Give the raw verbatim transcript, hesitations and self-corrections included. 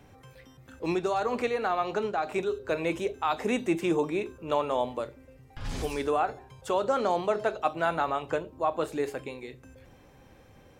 उम्मीदवारों के लिए नामांकन दाखिल करने की आखिरी तिथि होगी नौ नवंबर। उम्मीदवार चौदह नवंबर तक अपना नामांकन वापस ले सकेंगे।